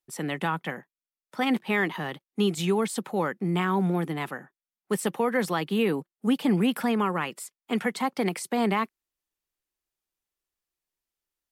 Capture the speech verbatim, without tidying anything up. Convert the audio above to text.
and their doctor. Planned Parenthood needs your support now more than ever. With supporters like you, we can reclaim our rights and protect and expand access